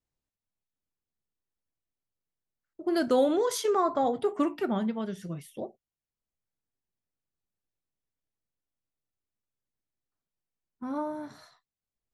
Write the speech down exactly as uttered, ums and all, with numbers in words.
근데 너무 심하다. 어떻게 그렇게 많이 받을 수가 있어? 아,